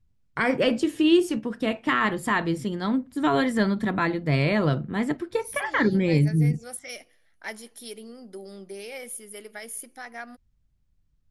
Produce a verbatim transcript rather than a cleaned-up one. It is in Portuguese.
É é difícil porque é caro, sabe? Assim, não desvalorizando o trabalho dela, mas é porque é caro Sim, mas às mesmo. vezes você adquirindo um desses, ele vai se pagar